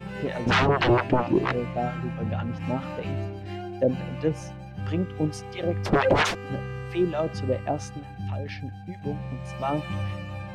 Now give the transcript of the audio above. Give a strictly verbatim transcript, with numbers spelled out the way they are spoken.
da lieber gar nicht nachdenken. Denn das bringt uns direkt zum ersten Fehler, zu der ersten falschen Übung. Und zwar